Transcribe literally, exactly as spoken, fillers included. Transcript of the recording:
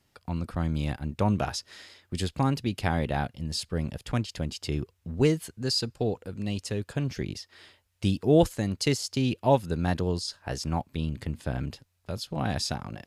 on the Crimea and Donbass, which was planned to be carried out in the spring of twenty twenty-two with the support of NATO countries. The authenticity of the medals has not been confirmed. That's why I sat on it.